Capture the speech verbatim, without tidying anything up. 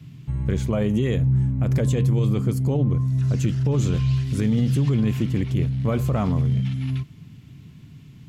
Пришла идея откачать воздух из колбы, а чуть позже заменить угольные фитильки вольфрамовыми.